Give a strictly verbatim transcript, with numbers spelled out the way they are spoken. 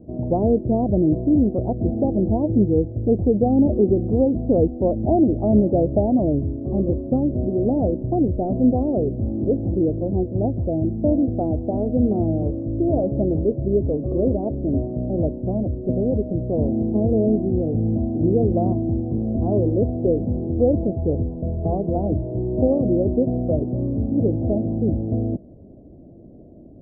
Quiet cabin and seating for up to seven passengers, the Sedona is a great choice for any on-the-go family and is priced below twenty thousand dollars. This vehicle has less than thirty-five thousand miles. Here are some of this vehicle's great options: electronic stability control, alloy wheels, wheel locks, power liftgate, brake assist, fog lights, four-wheel disc brakes, heated front seats,